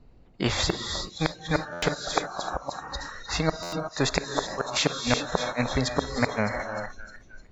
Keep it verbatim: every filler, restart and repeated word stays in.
If Singapore Singapore to stay in position in a firm and principled manner.